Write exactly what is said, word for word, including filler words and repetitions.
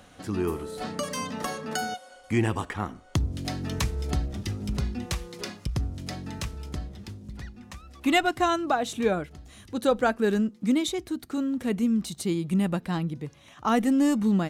Tılıyoruz. Güne bakan. Güne bakan başlıyor. Bu toprakların güneşe tutkun kadim çiçeği güne bakan gibi aydınlığı bulmaya,